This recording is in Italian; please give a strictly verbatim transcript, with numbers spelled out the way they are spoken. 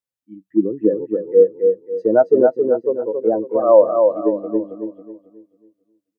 il più longevo, perché se nato nel settantotto e ancora ora si vende